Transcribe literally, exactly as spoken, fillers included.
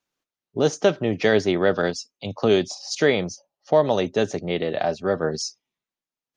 List of New Jersey rivers includes streams formerly designated as rivers.